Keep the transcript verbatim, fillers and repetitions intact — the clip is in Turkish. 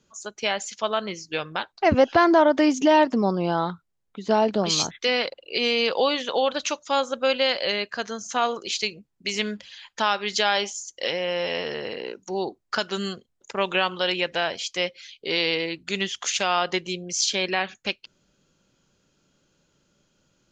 Aslında T L C falan izliyorum ben. Evet ben de arada izlerdim onu ya. Güzeldi onlar. İşte e, o yüzden orada çok fazla böyle e, kadınsal işte bizim tabiri caiz e, bu kadın programları ya da işte e, günüz kuşağı dediğimiz şeyler pek